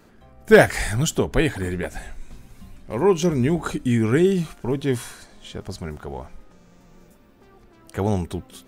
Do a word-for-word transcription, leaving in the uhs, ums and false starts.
Так, ну что, поехали, ребят. Роджер, Нюк и Рэй против... Сейчас посмотрим, кого. Кого нам тут